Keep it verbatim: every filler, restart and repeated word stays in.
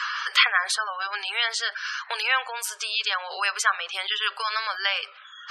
太难受了，我我宁愿是我宁愿工资低一点，我我也不想每天就是过那么累。